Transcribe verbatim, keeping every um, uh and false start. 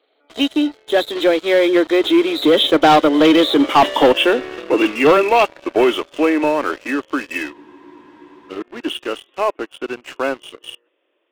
Kiki, just enjoy hearing your good Judy's dish about the latest in pop culture. Well, then you're in luck. The boys of Flame On are here for you. We discuss topics that entrance us.